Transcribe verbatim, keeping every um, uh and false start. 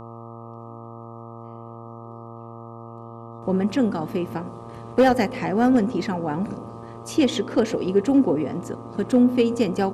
我们正告菲方，不要在台湾问题上玩火，切实恪守一个中国原则和中非建交